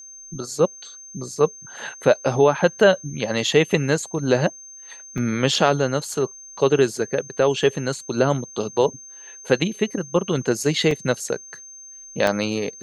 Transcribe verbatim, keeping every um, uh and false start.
بالظبط بالظبط. فهو حتى يعني شايف الناس كلها مش على نفس قدر الذكاء بتاعه، شايف الناس كلها مضطهداه. فدي فكرة برضو انت ازاي شايف نفسك يعني.